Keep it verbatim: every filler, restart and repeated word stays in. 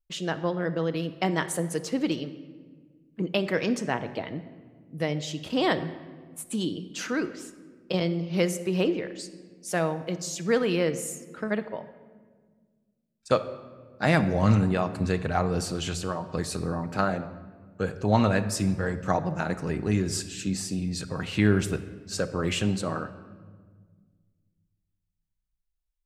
that vulnerability and that sensitivity and anchor into that again, then she can see truth in his behaviors. So it really is critical. So I have one, and then y'all can take it out of this. It was just the wrong place at the wrong time. But the one that I've seen very problematic lately is she sees or hears that separations are